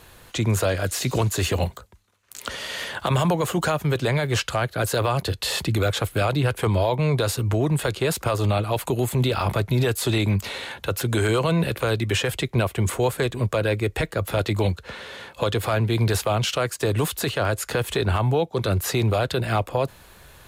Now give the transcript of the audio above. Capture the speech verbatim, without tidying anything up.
gestiegen sei als die Grundsicherung. Am Hamburger Flughafen wird länger gestreikt als erwartet. Die Gewerkschaft Verdi hat für morgen das Bodenverkehrspersonal aufgerufen, die Arbeit niederzulegen. Dazu gehören etwa die Beschäftigten auf dem Vorfeld und bei der Gepäckabfertigung. Heute fallen wegen des Warnstreiks der Luftsicherheitskräfte in Hamburg und an zehn weiteren Airports